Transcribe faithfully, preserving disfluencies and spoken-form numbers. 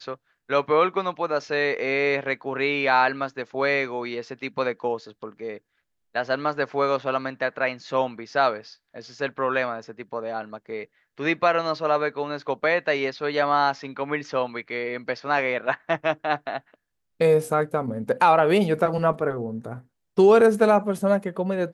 Lo peor que uno puede hacer es recurrir a armas de fuego y ese tipo de cosas, porque las armas de fuego solamente atraen zombies, ¿sabes? Ese es el problema de ese tipo de armas, que tú disparas una sola vez con una escopeta y eso llama a cinco mil zombies, que empezó una guerra. Exactamente. Ahora bien, yo te hago una pregunta. ¿Tú eres de las personas que come de